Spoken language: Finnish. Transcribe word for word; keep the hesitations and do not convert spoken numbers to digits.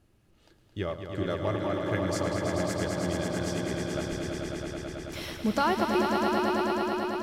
Ja kyllä varmaan renesanssin laskettaminen. Mutta aika pitää.